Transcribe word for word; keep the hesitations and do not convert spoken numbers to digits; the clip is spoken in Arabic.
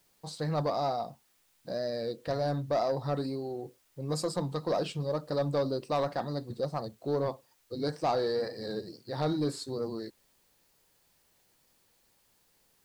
مصر هنا بقى آه كلام بقى وهري و... والناس اصلا بتاكل عيش من ورا الكلام ده، واللي يطلع لك يعمل لك فيديوهات عن الكوره، واللي يطلع ي- ي- يهلس و... و...